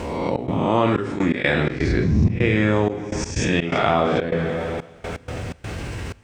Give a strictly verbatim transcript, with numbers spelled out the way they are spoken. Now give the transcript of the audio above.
a wonderfully animated tale about it.